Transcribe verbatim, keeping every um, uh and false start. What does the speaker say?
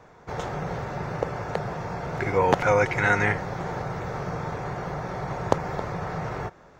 Big old pelican on there.